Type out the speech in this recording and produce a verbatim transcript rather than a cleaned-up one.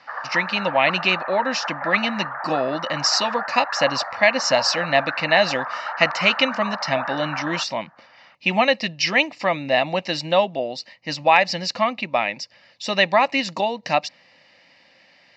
Drinking the wine, he gave orders to bring in the gold and silver cups that his predecessor, Nebuchadnezzar, had taken from the temple in Jerusalem. He wanted to drink from them with his nobles, his wives, and his concubines. So they brought these gold cups.